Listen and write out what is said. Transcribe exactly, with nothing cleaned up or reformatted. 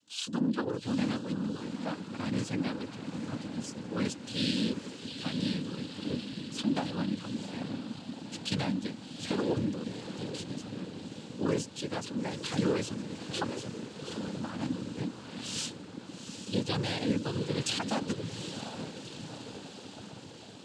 수동적으로 변화가 되는 거 아닌가 라는 생각이 들었어요. 오에스티 많이 상당히 많이 바뀌어요. 특히나 이제 새로운 노래들 중에서는 오에스티가 상당히 가요에서는 팝에서는 많았는데 예전에 앨범들을 찾아보고